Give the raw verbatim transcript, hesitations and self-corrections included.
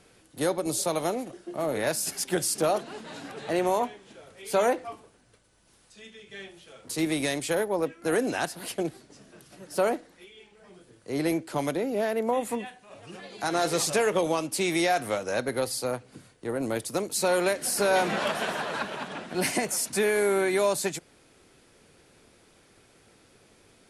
Gilbert and Sullivan. Oh, yes, that's a good start. Any more? Sorry? T V game show. T V game show? Well, they're, they're in that. I can... Sorry? Ealing Comedy. Ealing Comedy, yeah, any more from... And there's a satirical one, T V advert there, because uh, you're in most of them. So let's... Um, let's do your situation...